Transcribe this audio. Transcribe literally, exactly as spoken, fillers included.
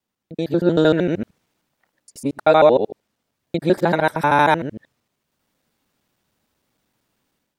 นี่คือเงินสิเก้านี่คือธนาคาร